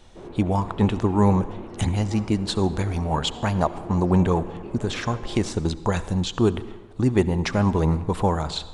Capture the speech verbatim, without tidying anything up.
He walked into the room, and as he did so, Barrymore sprang up from the window with a sharp hiss of his breath and stood, livid and trembling, before us.